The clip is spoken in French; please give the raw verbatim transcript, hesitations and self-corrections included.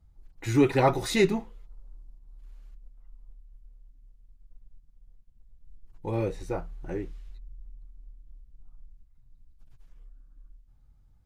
Tu joues avec les raccourcis et tout? Ouais, ouais, c'est ça. Ah oui.